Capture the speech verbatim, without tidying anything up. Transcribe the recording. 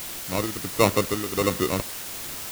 Mari kita pecahkan ke dalam Quran.